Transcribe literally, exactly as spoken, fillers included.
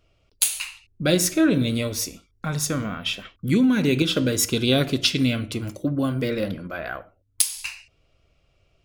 Baiskeli ni nyeusi, alisema Asha. Juma aliegesha baiskeli yake chini ya mti mkubwa mbele ya nyumba yao.